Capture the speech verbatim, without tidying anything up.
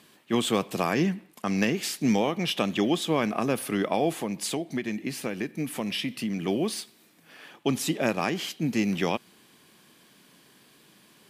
Josua drei. Am nächsten Morgen stand Josua in aller Früh auf und zog mit den Israeliten von Schittim los, und sie erreichten den Jordan